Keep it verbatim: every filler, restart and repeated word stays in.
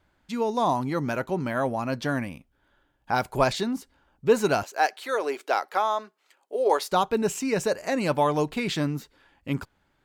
you along your medical marijuana journey. Have questions? Visit us at curaleaf dot com or stop in to see us at any of our locations, including